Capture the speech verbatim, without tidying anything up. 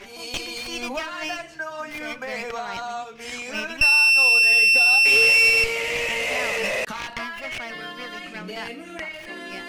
私の夢は見るなのでかい眠れる